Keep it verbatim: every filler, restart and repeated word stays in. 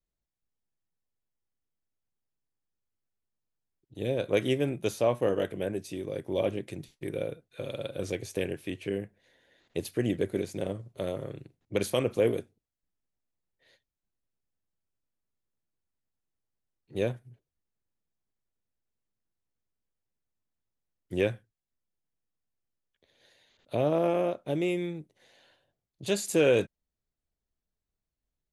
Yeah, like even the software I recommended to you, like Logic can do that uh, as like a standard feature. It's pretty ubiquitous now, um, but it's fun to play with. Yeah, yeah. Uh, I mean, just to